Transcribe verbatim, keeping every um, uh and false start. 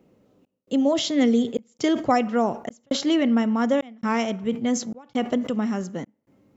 Emotionally, it's still quite raw, especially when my mother and I had witnessed what happened to my husband.